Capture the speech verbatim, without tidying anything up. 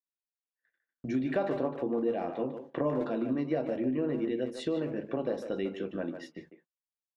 Giudicato troppo moderato, provoca l'immediata riunione di redazione per protesta dei giornalisti.